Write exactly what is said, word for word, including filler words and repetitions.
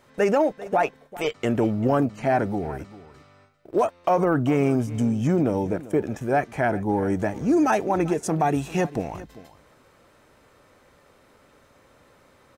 they don't quite fit into one category. What other games do you know that fit into that category that you might want to get somebody hip on?